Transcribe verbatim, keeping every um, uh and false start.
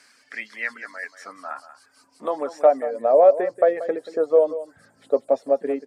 приемлемая цена. Но мы сами виноваты, поехали в сезон, чтобы посмотреть